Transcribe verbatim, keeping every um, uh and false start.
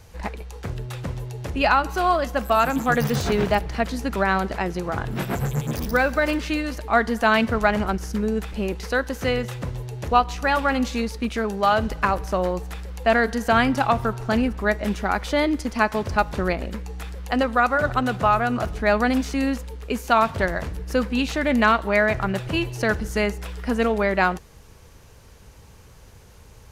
Okay. The outsole is the bottom part of the shoe that touches the ground as you run. Road running shoes are designed for running on smooth paved surfaces, while trail running shoes feature lugged outsoles that are designed to offer plenty of grip and traction to tackle tough terrain. And the rubber on the bottom of trail running shoes is softer, so be sure to not wear it on the paved surfaces because it'll wear down.